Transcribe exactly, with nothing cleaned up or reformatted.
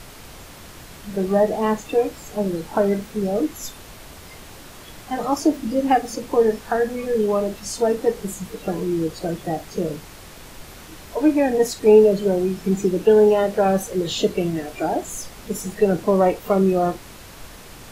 The red asterisks are the required fields. And also, if you did have a supported card reader and you wanted to swipe it, this is the point where you would swipe that too. Over here on this screen is where you can see the billing address and the shipping address. This is going to pull right from your